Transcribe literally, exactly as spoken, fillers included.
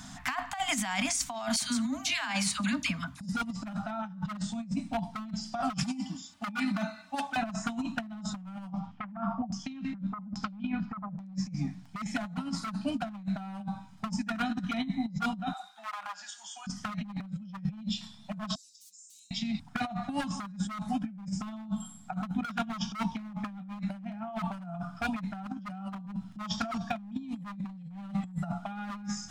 catalisar esforços mundiais sobre o tema. Precisamos tratar de ações importantes para juntos, por meio da cooperação internacional, formar consenso sobre os caminhos que devemos seguir. Esse avanço é fundamental, considerando que a inclusão da cultura nas discussões técnicas do G vinte é bastante recente. Pela força de sua contribuição, a cultura já mostrou que é uma ferramenta real para fomentar o diálogo, mostrar o caminho do entendimento, da paz,